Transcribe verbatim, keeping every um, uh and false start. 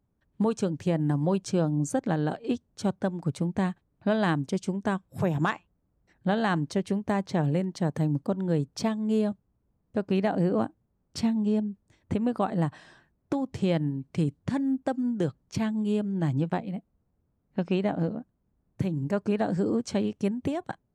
Môi trường thiền là môi trường rất là lợi ích cho tâm của chúng ta. Nó làm cho chúng ta khỏe mạnh. Nó làm cho chúng ta trở lên trở thành một con người trang nghiêm. Các quý đạo hữu ạ, trang nghiêm. Thế mới gọi là tu thiền thì thân tâm được trang nghiêm là như vậy đấy. Các quý đạo hữu ạ. Thỉnh các quý đạo hữu cho ý kiến tiếp ạ.